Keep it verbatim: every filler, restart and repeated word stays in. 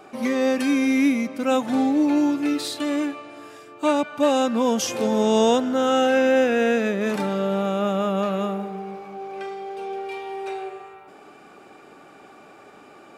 Γερή τραγούδισε απάνω στον αέρα.